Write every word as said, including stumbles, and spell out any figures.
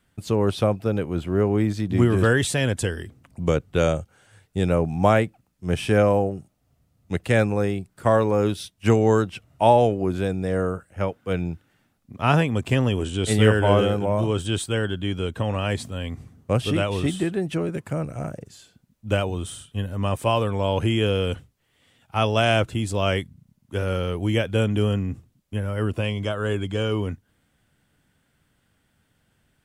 or something. It was real easy to. We were just, very sanitary. But uh, you know, Mike, Michelle, McKinley, Carlos, George, all was in there helping. I think McKinley was just there to, was just there to do the Kona Ice thing. Well, she that was, she did enjoy the Kona Ice. That was, you know, my father-in-law. He, uh, I laughed. He's like, uh, we got done doing, you know, everything and got ready to go, and